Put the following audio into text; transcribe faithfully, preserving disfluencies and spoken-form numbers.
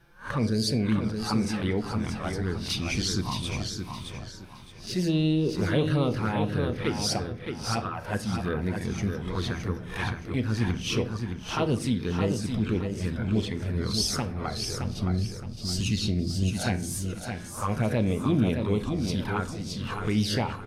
抗争胜利，他们才有可能把这个情绪释放出来。其实我还有看到他的背上，他把他自己的那个军服脱下来给我看，因为他是领袖，他的自己的那支部队里面，目前可能有上百人已经失去性命，已经去战死了。然后他在每一年都会统计他自己麾下